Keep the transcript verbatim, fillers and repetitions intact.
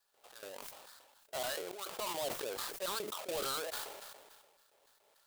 Uh, it works something like this. Every quarter,